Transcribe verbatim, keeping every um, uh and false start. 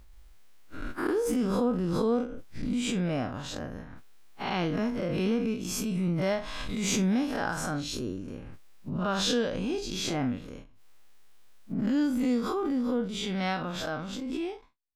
Zığır-bığır düşünməyə başladı. Əlbəttə, belə bir isti gündə düşünmək də asan iş deyildi. Başı heç işləmirdi. Qız zığır-zığır düşünməyə başlamışdı ki,